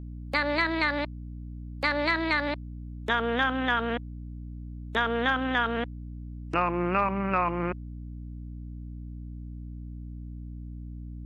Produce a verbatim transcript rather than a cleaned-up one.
Nom nom nom. Nom nom nom. Nom nom nom. Nom nom nom. Nom nom nom.